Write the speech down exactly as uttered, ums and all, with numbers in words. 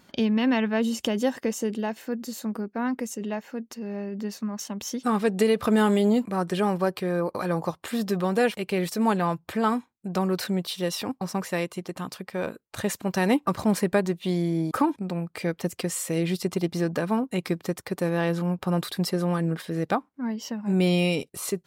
Et même, elle va jusqu'à dire que c'est de la faute de son copain, que c'est de la faute de, de son ancien psy. En fait, dès les premières minutes, bah, déjà, on voit qu'elle a encore plus de bandages et qu'elle, justement, elle est en plein dans l'automutilation. On sent que ça a été peut-être un truc euh, très spontané. Après, on ne sait pas depuis quand, donc euh, peut-être que ça a juste été l'épisode d'avant et que peut-être que tu avais raison, pendant toute une saison, elle ne le faisait pas. Oui, c'est vrai. Mais c'est